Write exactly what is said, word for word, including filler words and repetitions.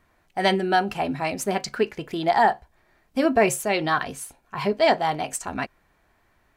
And then the mum came home, so they had to quickly clean it up. They were both so nice. I hope they are there next time I